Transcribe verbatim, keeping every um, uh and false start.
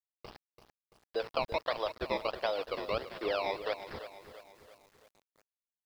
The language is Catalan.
Després de per la seva marcada tendència al rock.